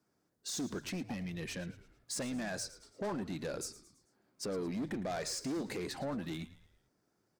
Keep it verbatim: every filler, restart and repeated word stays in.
super cheap ammunition, same as Hornady does. So you can buy steel case Hornady